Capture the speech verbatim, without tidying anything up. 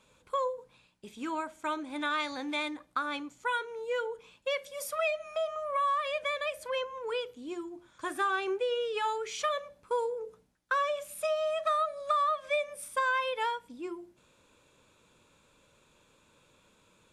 Pooh! If you're from an island, then I'm from you. If you swim in Rye, then I swim with you, 'cause I'm the ocean, Pooh. I see the love inside of you.